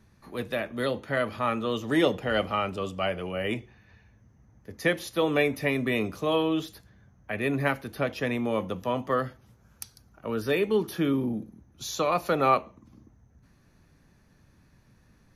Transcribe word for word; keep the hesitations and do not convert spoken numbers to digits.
with that real pair of Hanzos, real pair of Hanzos, by the way. The tips still maintain being closed. I didn't have to touch any more of the bumper. I was able to soften up